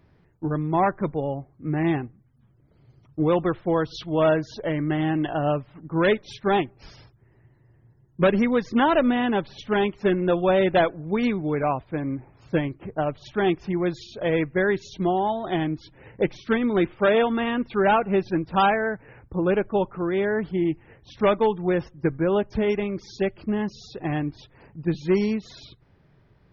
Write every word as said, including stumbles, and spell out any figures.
remarkable man. Wilberforce was a man of great strength. But he was not a man of strength in the way that we would often think of strength. He was a very small and extremely frail man throughout his entire political career. He struggled with debilitating sickness and disease.